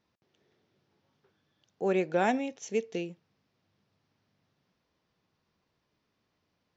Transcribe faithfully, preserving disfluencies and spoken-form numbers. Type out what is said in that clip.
оригами цветы